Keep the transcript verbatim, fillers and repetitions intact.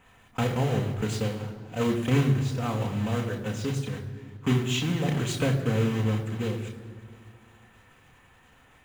I own, Priscilla, I would fain bestow on Margaret my sister, whom she might respect rather than forgive.